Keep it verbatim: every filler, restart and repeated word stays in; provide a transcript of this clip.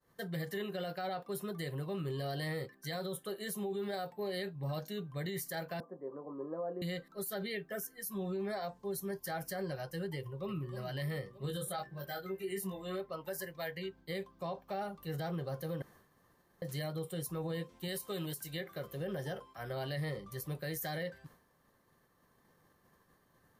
बेहतरीन कलाकार आपको इसमें देखने को मिलने वाले हैं। जी हाँ दोस्तों, इस मूवी में आपको एक बहुत ही बड़ी स्टार कास्ट देखने को मिलने वाली है और सभी एक्टर्स इस मूवी में आपको इसमें चार चांद लगाते हुए देखने को मिलने वाले हैं। वो दोस्तों आपको बता दूं कि इस मूवी में पंकज त्रिपाठी एक कॉप का किरदार निभाते हुए, जी हाँ दोस्तों, इसमें वो एक केस को इन्वेस्टिगेट करते हुए नजर आने वाले हैं, जिसमें कई सारे